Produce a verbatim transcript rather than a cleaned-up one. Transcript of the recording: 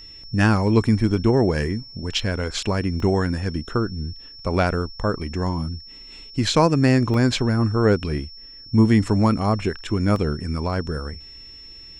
Now, looking through the doorway, which had a sliding door and a heavy curtain, the latter partly drawn, he saw the man glance around hurriedly, moving from one object to another in the library.